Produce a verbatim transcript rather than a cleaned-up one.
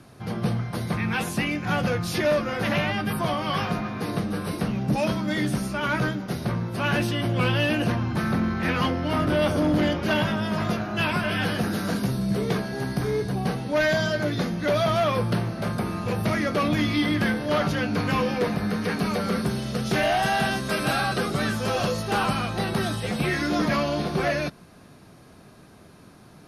And I seen other children having fun. Police siren, flashing light, and I wonder who went down tonight. Where do you go before you believe in what you know? You know, just another whistle stop. If you don't play.